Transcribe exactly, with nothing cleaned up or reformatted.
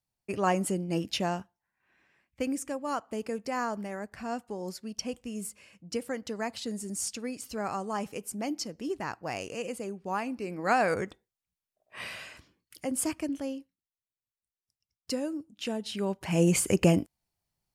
lines in nature. Things go up, they go down, there are curveballs. We take these different directions and streets throughout our life. It's meant to be that way. It is a winding road. And secondly, don't judge your pace against